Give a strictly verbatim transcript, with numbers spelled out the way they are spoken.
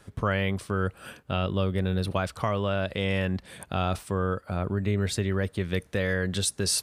praying for uh, Logan and his wife Carla, and uh, for uh, Redeemer City Reykjavik there, and just this